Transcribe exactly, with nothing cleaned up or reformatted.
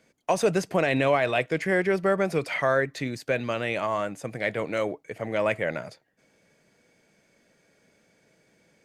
Also, at this point, I know I like the Trader Joe's bourbon, so it's hard to spend money on something I don't know if I'm going to like it or not.